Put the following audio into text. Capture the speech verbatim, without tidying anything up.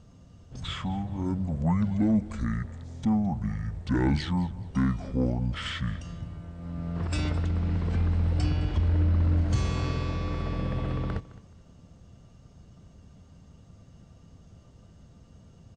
and relocate thirty desert bighorn sheep.